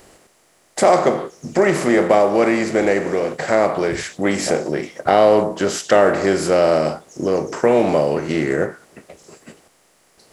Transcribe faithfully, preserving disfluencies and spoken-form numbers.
talk briefly about what he's been able to accomplish recently. I'll just start his uh, little promo here.